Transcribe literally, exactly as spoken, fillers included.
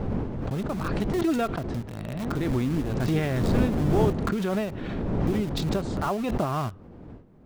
보니까 마케팅 전략 같은데 그래 보입니다 사실. 예, 뭐 그 전에 우리 진짜 싸우겠다